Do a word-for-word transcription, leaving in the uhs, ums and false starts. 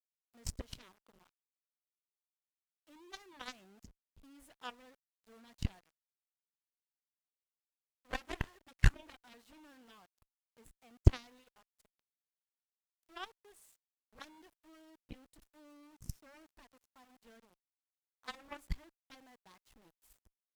Mister Shyam Kumar. In your mind, he's our Dronacharya. Whether he'll become the Arjun or not is entirely up to him. Throughout this wonderful, beautiful, soul-satisfying journey, I was helped by my batchmates,